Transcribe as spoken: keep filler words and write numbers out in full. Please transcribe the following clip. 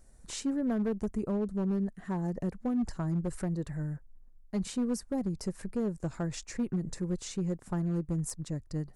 She remembered that the old woman had at one time befriended her, and she was ready to forgive the harsh treatment to which she had finally been subjected.